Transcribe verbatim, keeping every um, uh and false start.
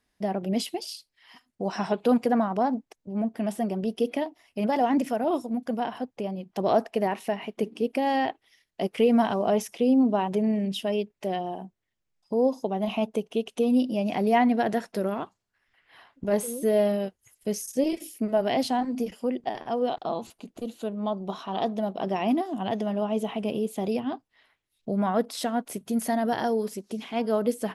عربي مشمش، وهحطهم كده مع بعض، وممكن مثلا جنبيه كيكه. يعني بقى لو عندي فراغ ممكن بقى احط يعني طبقات كده، عارفه، حته كيكه، آه، كريمه او ايس كريم، وبعدين شويه آه، خوخ، وبعدين حته كيك تاني. يعني قال يعني بقى ده اختراع. بس مم. آه، في الصيف ما بقاش عندي خلق قوي اقف كتير في المطبخ، على قد ما ابقى جعانه، على قد ما اللي هو عايزه حاجه ايه سريعه، وما اقعدش اقعد ستين سنه بقى وستين حاجه ولسه